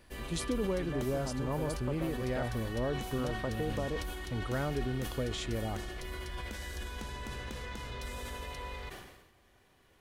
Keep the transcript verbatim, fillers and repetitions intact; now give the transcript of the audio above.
He stood away to the west, and almost immediately after a large bird landed and grounded in the place she had occupied.